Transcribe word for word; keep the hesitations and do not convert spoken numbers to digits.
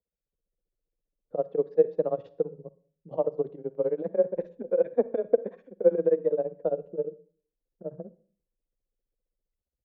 Kart yoksa hepsini açtım mı? Barzo gibi böyle. Öyle de gelen kartları. Aha.